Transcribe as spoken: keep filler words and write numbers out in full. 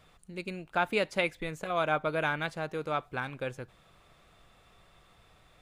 लेकिन काफ़ी अच्छा एक्सपीरियंस था, और आप अगर आना चाहते हो तो आप प्लान कर सकते हो।